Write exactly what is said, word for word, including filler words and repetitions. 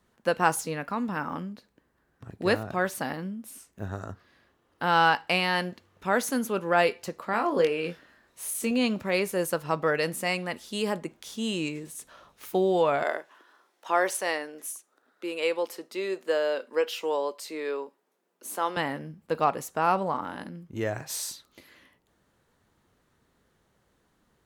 the Pasadena compound with Parsons. Uh-huh. Uh, and Parsons would write to Crowley singing praises of Hubbard and saying that he had the keys for Parsons being able to do the ritual to summon the goddess Babylon. Yes.